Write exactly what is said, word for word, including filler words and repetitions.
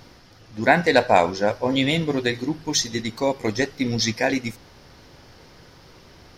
Durante la pausa ogni membro del gruppo si dedicò a progetti musicali differenti.